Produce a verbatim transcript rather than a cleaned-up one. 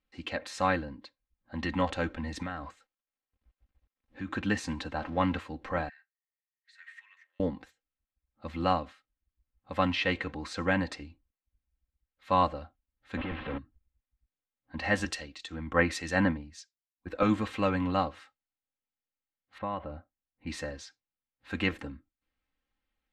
He kept silent and did not open his mouth. Who could listen to that wonderful prayer, so full of warmth, of love, of unshakable serenity? Father, forgive them, and hesitate to embrace his enemies with overflowing love. Father, he says, forgive them.